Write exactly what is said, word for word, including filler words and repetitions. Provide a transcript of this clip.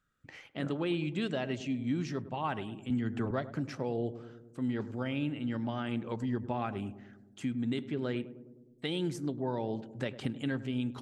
And the way you do that is you use your body and your direct control from your brain and your mind over your body to manipulate things in the world that can intervene,